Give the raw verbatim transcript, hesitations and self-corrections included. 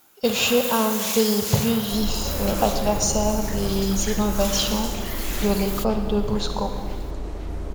Il fut un des plus vifs adversaires des innovations de l'école de Bosco.